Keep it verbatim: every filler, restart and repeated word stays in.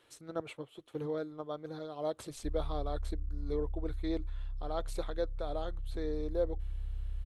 بس ان انا مش مبسوط في الهوايه اللي انا بعملها، على عكس السباحه، على عكس ركوب الخيل، على عكس حاجات، على عكس لعب